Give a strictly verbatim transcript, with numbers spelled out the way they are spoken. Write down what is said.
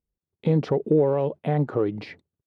Intraoral anchorage.